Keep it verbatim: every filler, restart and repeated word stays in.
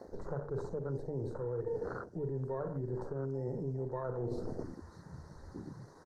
chapter seventeen, so I would invite you to turn there in your Bibles.